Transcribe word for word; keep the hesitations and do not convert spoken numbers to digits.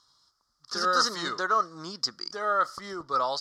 There, are a few. There don't need to be. There are a few, but also